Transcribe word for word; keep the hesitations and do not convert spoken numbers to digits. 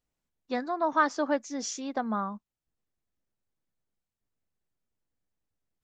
严重的话是会窒息的吗？